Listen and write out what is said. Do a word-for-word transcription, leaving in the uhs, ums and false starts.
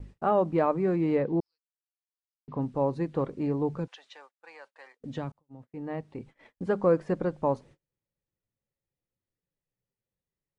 a objavio ju je u kompozitor i Lukačićev prijatelj Giacomo Finetti, za kojeg se pretpostavlja